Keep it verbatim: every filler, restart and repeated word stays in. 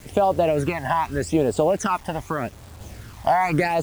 felt that it was getting hot in this unit. So let's hop to the front. All right, guys.